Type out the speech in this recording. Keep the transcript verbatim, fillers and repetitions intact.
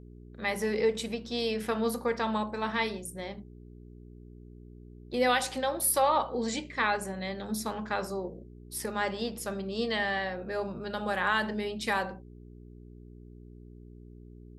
Mas eu, eu tive que, o famoso, cortar o mal pela raiz, né? E eu acho que não só os de casa, né? Não só no caso, seu marido, sua menina, meu, meu namorado, meu enteado.